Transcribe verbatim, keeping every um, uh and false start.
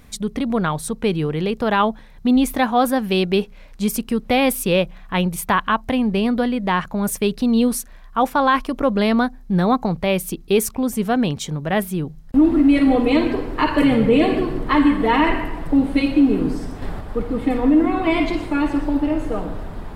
do Tribunal Superior Eleitoral, ministra Rosa Weber, disse que o T S E ainda está aprendendo a lidar com as fake news, ao falar que o problema não acontece exclusivamente no Brasil. Num primeiro momento, aprendendo a lidar com fake news, porque o fenômeno não é de fácil compreensão.